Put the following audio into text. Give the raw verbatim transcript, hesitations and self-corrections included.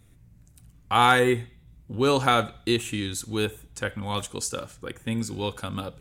I will have issues with technological stuff. Like, things will come up.